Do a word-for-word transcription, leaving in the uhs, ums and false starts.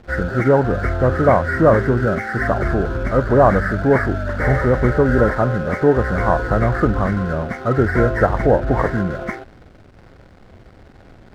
审核标准。要知道，需要的旧件是少数，而不要的是多数。同时，回收一类产品的多个型号才能顺畅运营，而这些假货不可避免。